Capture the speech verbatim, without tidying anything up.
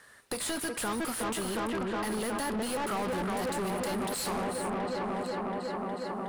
Picture the trunk of a tree and let that be a problem that you intend to solve.